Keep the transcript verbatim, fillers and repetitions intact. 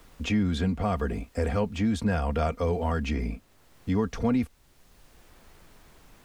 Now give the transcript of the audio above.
Jews in Poverty at help jews now dot org. Your twenty